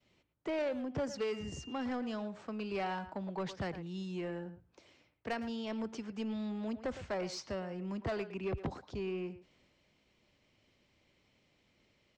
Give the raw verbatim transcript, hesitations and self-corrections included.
ter muitas vezes uma reunião familiar como gostaria. Para mim é motivo de muita festa e muita alegria, porque